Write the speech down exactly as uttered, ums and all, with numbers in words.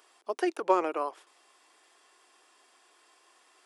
I'll take the bonnet off.